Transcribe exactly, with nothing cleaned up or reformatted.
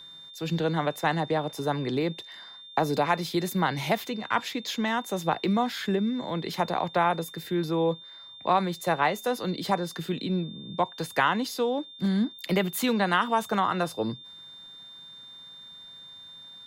Zwischendrin haben wir zweieinhalb Jahre zusammen gelebt. Also da hatte ich jedes Mal einen heftigen Abschiedsschmerz. Das war immer schlimm. Und ich hatte auch da das Gefühl so, oh, mich zerreißt das. Und ich hatte das Gefühl, ihn bockt das gar nicht so. Mhm. In der Beziehung danach war es genau andersrum.